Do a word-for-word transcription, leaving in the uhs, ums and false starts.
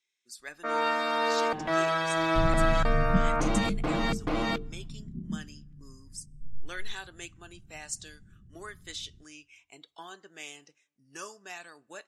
whose revenue shift gears and spend five to ten hours a week making money moves. Learn how to make money faster, more efficiently, and on demand, no matter what